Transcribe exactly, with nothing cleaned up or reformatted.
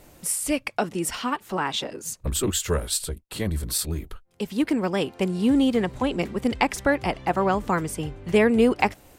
Sick of these hot flashes. I'm so stressed, I can't even sleep. If you can relate, then you need an appointment with an expert at Everwell Pharmacy. Their new... Ex-